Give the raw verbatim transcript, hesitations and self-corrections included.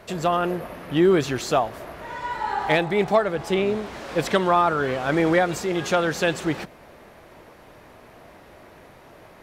On you as yourself, and being part of a team, it's camaraderie. I mean, we haven't seen each other since we